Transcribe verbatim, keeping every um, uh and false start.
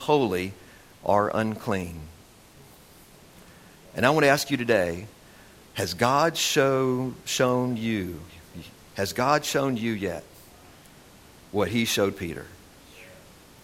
holy or unclean. And I want to ask you today, has God show, shown you, has God shown you yet what he showed Peter?